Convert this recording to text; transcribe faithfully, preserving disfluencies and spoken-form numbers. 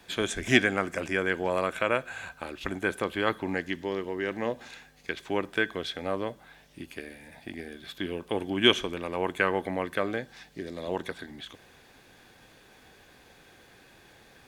Eso es seguir en la alcaldía de Guadalajara, al frente de esta ciudad, con un equipo de gobierno que es fuerte, cohesionado y que, y que estoy orgulloso de la labor que hago como alcalde y de la labor que hacen mis compañeros.